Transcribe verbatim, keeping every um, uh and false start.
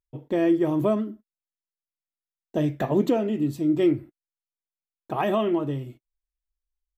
嘅約翰福音第九章呢段聖經，解開我哋